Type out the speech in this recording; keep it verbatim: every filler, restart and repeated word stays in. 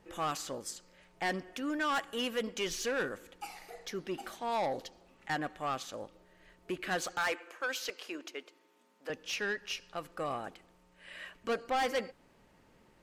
apostles and do not even deserve to be called an apostle, because I persecuted the church of God. But by the